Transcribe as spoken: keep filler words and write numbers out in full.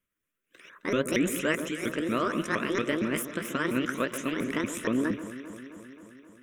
Allerdings läuft diese genau in der einer der meistbefahrenen Kreuzungen in ganz London.